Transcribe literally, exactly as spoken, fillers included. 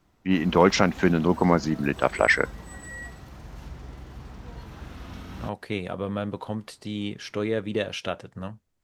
wie in Deutschland für eine null Komma sieben Liter Flasche. Okay, aber man bekommt die Steuer wieder erstattet, ne?